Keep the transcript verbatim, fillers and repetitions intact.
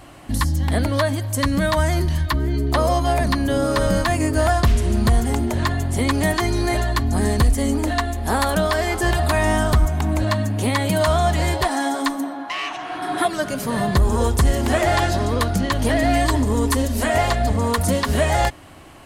And we're hitting rewind over and over. Make it go ting-a-ling, ting-a-ling-ling. When it ting all the way to the ground, can you hold it down? I'm looking for a motivation. Can you motivate, motivate?